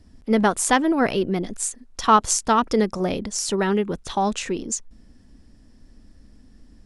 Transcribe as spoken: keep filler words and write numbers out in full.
In about seven or eight minutes, Top stopped in a glade surrounded with tall trees.